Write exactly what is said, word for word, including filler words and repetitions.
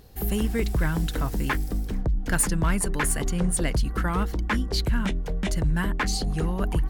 Favorite ground coffee. Customizable settings let you craft each cup to match your